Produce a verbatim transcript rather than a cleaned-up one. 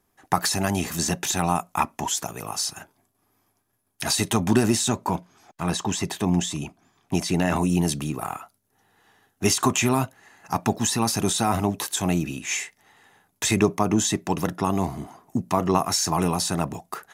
Pak se na nich vzepřela a postavila se. Asi to bude vysoko, ale zkusit to musí. Nic jiného jí nezbývá. Vyskočila a pokusila se dosáhnout co nejvýš. Při dopadu si podvrtla nohu, upadla a svalila se na bok.